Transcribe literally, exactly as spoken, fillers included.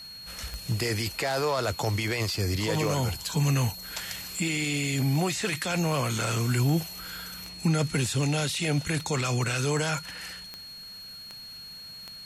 Dedicado a la convivencia, diría yo, no, Alberto. ¿Cómo no? Y muy cercano a la W, una persona siempre colaboradora